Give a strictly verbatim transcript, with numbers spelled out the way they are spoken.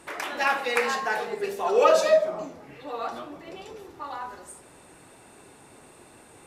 Tá feliz de estar aqui com o pessoal hoje? Lógico, não tem nem palavras.